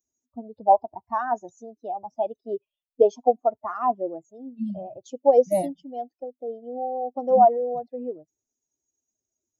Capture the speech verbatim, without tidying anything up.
quando tu volta pra casa, assim, que é uma série que deixa confortável, assim, é, é tipo esse é. sentimento que eu tenho quando eu olho o One Tree Hill.